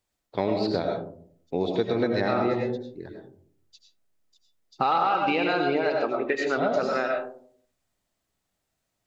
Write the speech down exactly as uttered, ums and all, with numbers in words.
Counts का, उस पे तुमने ध्यान दिया है हाँ या? हाँ हाँ, दिया ना दिया, कंपटीशन अभी चल रहा है।